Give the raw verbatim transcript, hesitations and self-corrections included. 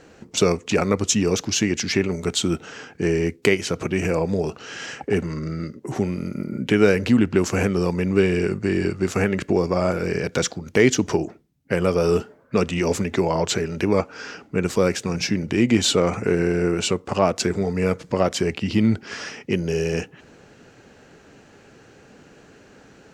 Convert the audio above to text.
så de andre partier også kunne se, at Socialdemokratiet øh, gav sig på det her område. Øhm, hun, det, der angiveligt blev forhandlet om inde ved, ved, ved forhandlingsbordet, var, at der skulle en dato på allerede, når de offentliggjorde aftalen. Det var Mette Frederiksen øjensynligt ikke så, øh, så parat til. Hun var mere parat til at give hende en... Øh,